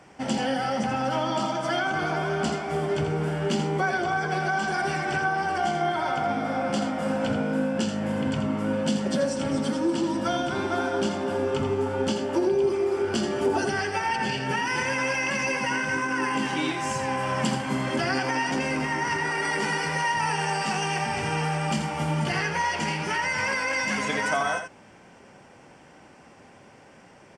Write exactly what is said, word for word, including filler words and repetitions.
Guitar.